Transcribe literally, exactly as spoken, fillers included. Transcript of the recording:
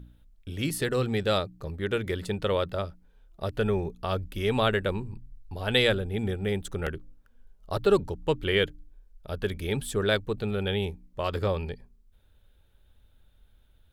లీ Sedol మీద computer గెలిచిన తర్వాత అతను ఆ గేమ్ ఆడటం మానేయాలని నిర్ణయించుకున్నాడు. అతనో గొప్ప ప్లేయర్, అతడి గేమ్స్ చూడలేకపోతున్నానని బాధగా ఉంది.